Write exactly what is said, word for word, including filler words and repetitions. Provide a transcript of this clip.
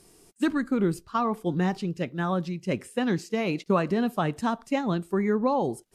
ZipRecruiter's powerful matching technology takes center stage to identify top talent for your roles.